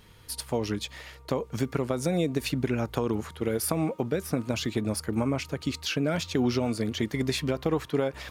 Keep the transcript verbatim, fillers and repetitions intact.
stworzyć, to wyprowadzenie defibrylatorów, które są obecne w naszych jednostkach. Mamy aż takich trzynaście urządzeń, czyli tych defibrylatorów, które